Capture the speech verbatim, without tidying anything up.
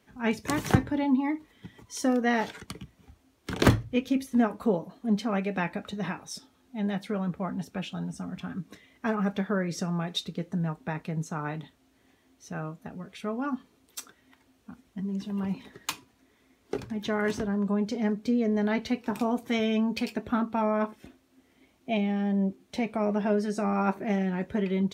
ice packs I put in here so that it keeps the milk cool until I get back up to the house. And that's real important, especially in the summertime. I don't have to hurry so much to get the milk back inside. So that works real well. And these are my, my jars that I'm going to empty. And then I take the whole thing, take the pump off, and take all the hoses off, and I put it into